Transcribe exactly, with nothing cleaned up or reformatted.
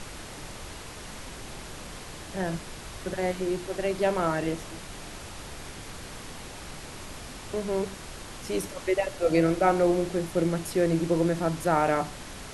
Eh, potrei, potrei chiamare, sì. Mhm. Sì, sto vedendo che non danno comunque informazioni tipo come fa Zara.